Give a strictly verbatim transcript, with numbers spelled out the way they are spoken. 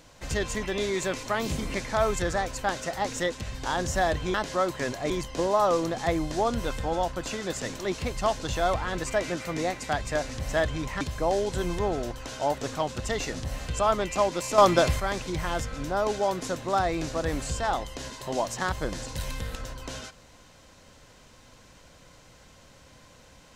To the news of Frankie Kokoza's X Factor exit and said he had broken, he's blown a wonderful opportunity. He kicked off the show, and a statement from the X Factor said he had the golden rule of the competition. Simon told The Sun that Frankie has no one to blame but himself for what's happened.